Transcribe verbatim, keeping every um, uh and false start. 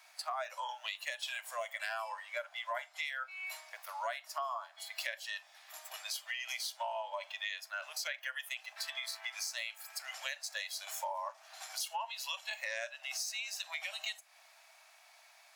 tide only, catching it for like an hour. You got to be right there at the right time to catch it when it's really small like it is. Now, it looks like everything continues to be the same through Wednesday so far. But Swami's looked ahead, and he sees that we're going to get